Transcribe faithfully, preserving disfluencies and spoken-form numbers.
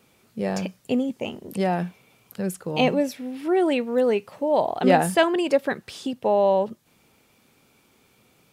yeah. to anything. Yeah. It was cool. It was really, really cool. I yeah. mean, so many different people